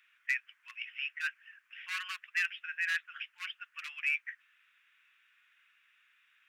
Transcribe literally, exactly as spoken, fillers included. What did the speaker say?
Centro Qualifica, de forma a podermos trazer esta resposta para Ourique.